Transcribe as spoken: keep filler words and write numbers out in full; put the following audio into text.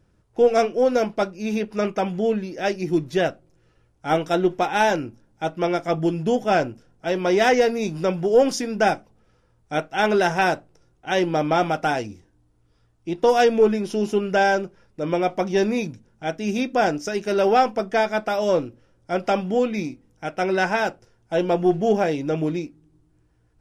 Kung ang unang pag-ihip ng tambuli ay ihudyat, ang kalupaan at mga kabundukan ay mayayanig ng buong sindak at ang lahat ay mamamatay. Ito ay muling susundan ng mga pagyanig at ihipan sa ikalawang pagkakataon. Ang tambuli at ang lahat ay mabubuhay na muli.